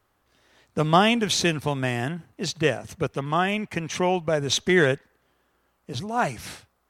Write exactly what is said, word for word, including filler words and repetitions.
The mind of sinful man is death, but the mind controlled by the Spirit is life